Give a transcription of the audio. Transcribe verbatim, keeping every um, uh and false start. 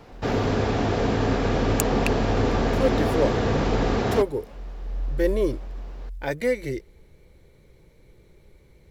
Cote d'Ivoire, Togo, Benin, Agege,